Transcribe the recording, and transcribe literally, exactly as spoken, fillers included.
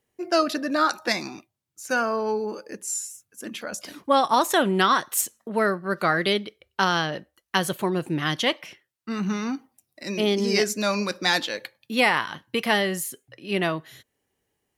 though to the knot thing. So it's it's interesting. Well, also knots were regarded uh, as a form of magic. Mm-hmm. And in, he is known with magic. Yeah, because, you know,